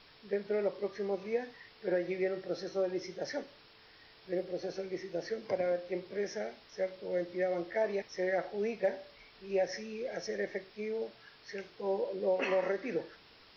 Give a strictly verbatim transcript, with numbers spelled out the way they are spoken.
dentro de los próximos días, pero allí viene un proceso de licitación. Viene un proceso de licitación para ver qué empresa, ¿cierto?, o entidad bancaria se adjudica y así hacer efectivo, ¿cierto?, los, los retiros.